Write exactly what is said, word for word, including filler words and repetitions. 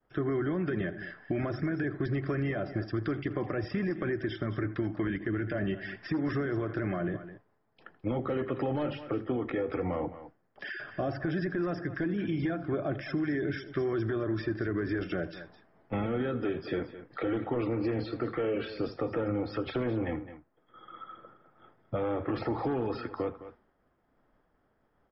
То ви у Лондоні, у мас-медіях узникла неясність. Ви тільки попросили політичного притулку Великої Британії, ці вже його отримали? Ну, коли патлумачить, притулок я отримав. А скажіть, будь ласка, коли і як ви відчули, що з Білорусі треба з'їжджати? Ну, ведаеце, коли кожен день сутыкаешься с тотальным сочувствием, прислуховывался к